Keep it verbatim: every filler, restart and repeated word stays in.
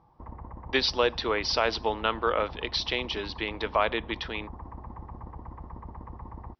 This led to a sizable number of exchanges being divided between